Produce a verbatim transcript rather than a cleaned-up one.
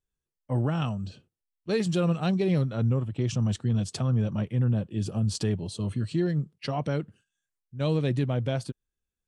around. Ladies and gentlemen, I'm getting a, a notification on my screen that's telling me that my internet is unstable. So if you're hearing chop out, know that I did my best.